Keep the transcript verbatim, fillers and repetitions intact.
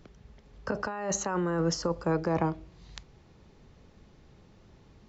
какая самая высокая гора